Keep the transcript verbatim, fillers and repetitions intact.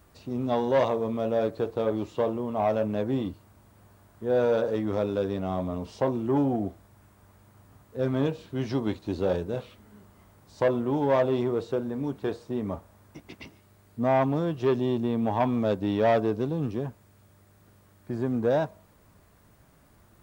İnnallâhe ve melâiketehu yusallûne alen-nebî. Ya eyyühellezîne âmenû sallû. Emir vücub iktiza eder. Sallu aleyhi ve sellimu teslima. Namı celili Muhammed'i yad edilince bizim de